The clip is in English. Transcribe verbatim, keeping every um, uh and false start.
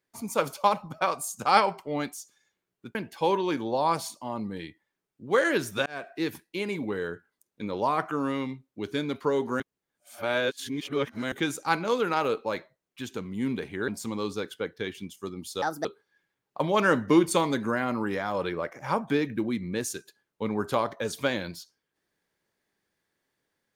since I've thought about style points, they've been totally lost on me. Where is that, if anywhere, in the locker room, within the program? Because I know they're not a, like just immune to hearing some of those expectations for themselves. But I'm wondering, boots on the ground reality, like how big do we miss it when we're talking as fans?